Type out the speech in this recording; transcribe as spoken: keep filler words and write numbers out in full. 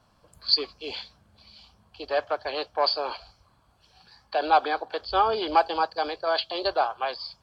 possível que, que der para que a gente possa terminar bem a competição e matematicamente eu acho que ainda dá, mas